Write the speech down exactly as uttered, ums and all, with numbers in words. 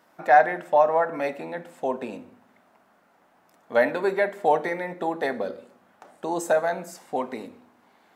carried forward, making it fourteen. When do we get fourteen in two table? two sevens, fourteen.